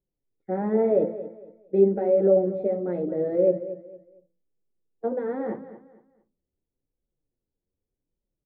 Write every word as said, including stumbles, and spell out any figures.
ใช่บินไปลงเชียงใหม่เลยแล้วนะ